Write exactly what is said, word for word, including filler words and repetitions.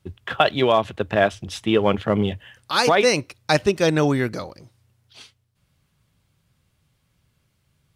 cut you off at the pass and steal one from you. I right? think I think I know where you're going.